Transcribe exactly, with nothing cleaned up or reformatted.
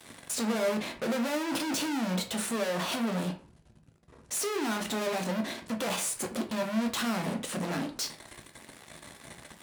Still, but the rain continued to fall heavily. Soon after eleven, the guests at the inn retired for the night.